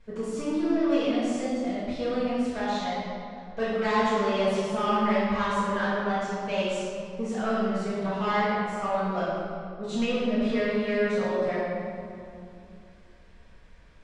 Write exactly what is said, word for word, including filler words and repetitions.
with a singularly innocent and appealing expression, but gradually, as he saw her impassive and unrelenting face, his own resumed a hard and sullen look, which made him appear years older.